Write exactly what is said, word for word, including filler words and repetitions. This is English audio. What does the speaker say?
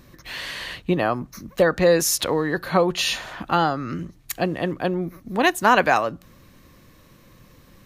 you know, therapist or your coach. Um, and, and, and when it's not a valid